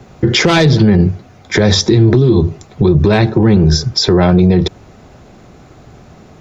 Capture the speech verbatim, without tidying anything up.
Tribesmen dressed in blue with black rings surrounding their